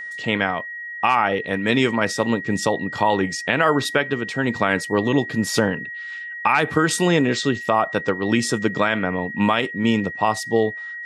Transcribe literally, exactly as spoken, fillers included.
came out, I and many of my settlement consultant colleagues and our respective attorney clients were a little concerned. I personally initially thought that the release of the Glam memo might mean the possible